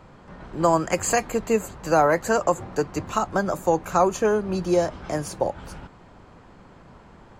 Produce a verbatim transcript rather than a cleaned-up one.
Non-Executive Director of the Department for Culture, Media and Sport.